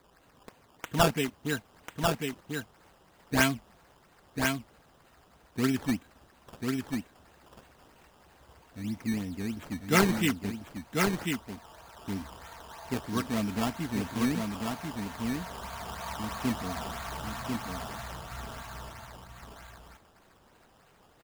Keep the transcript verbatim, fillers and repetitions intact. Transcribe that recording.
Come on, Faith. Here. Come on, Faith. Here. Down. Down. Go to the seat. Go to the seat. And you come in. Go to the seat. Go to the seat. Go to the seat. Go to the seat, Faith. Good. You have to work around the jockeys and the pony. Around the jockeys and the pony. That's simple. That's simple.